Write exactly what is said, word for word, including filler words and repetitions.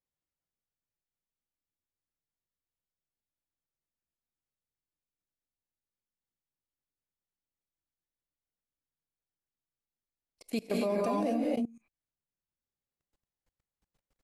Fica bom também.